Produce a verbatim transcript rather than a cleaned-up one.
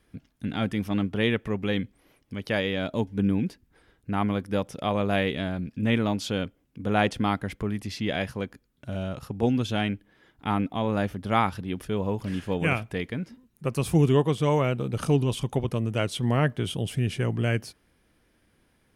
een uiting van een breder probleem wat jij uh, ook benoemt. Namelijk dat allerlei uh, Nederlandse beleidsmakers, politici eigenlijk uh, gebonden zijn aan allerlei verdragen die op veel hoger niveau worden ja, getekend. Dat was vroeger ook al zo. Hè. De, de gulden was gekoppeld aan de Duitse mark, dus ons financieel beleid